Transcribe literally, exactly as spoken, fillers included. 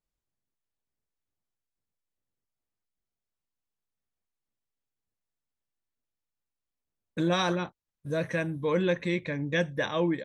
لا لا، ده كان بقول لك ايه، كان جد قوي